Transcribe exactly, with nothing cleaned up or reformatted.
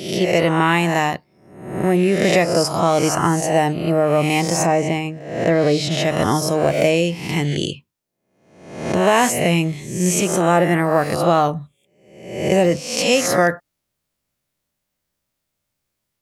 keep it in mind that when you project those qualities onto them, you are romanticizing the relationship and also what they can be. The last thing, this takes a lot of inner work as well, is that it takes work